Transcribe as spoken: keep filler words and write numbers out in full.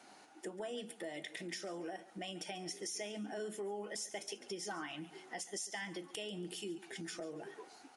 The Wavebird controller maintains the same overall aesthetic design as the standard GameCube controller.